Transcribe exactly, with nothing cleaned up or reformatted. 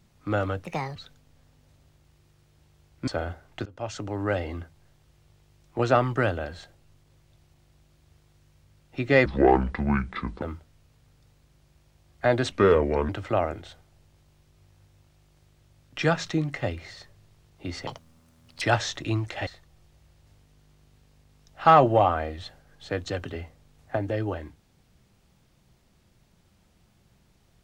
murmured the girls. Answer to the possible rain was umbrellas. He gave one to each of them, and a spare one to Florence. Just in case, he said. Just in case. How wise, said Zebedee, and they went.